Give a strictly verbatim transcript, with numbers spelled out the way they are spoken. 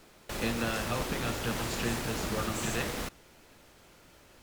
in uh, helping us demonstrate this Varnam today.